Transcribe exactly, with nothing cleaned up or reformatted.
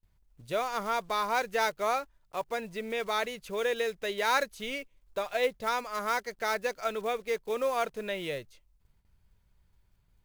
जँ अहाँ बाहर जा कऽ अपन जिम्मेवारी छोड़य लेल तैयार छी तँ एहिठाम अहाँक काजक अनुभवके कोनो अर्थ नहि अछि।